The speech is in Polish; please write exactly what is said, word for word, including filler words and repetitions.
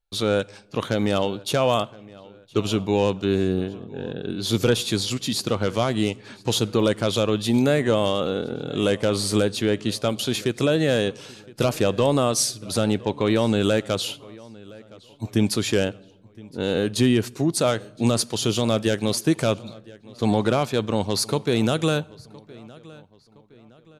że trochę miał ciała. Dobrze byłoby że wreszcie zrzucić trochę wagi. Poszedł do lekarza rodzinnego, lekarz zlecił jakieś tam prześwietlenie, trafia do nas, zaniepokojony lekarz tym, co się dzieje w płucach. U nas poszerzona diagnostyka, tomografia, bronchoskopia i nagle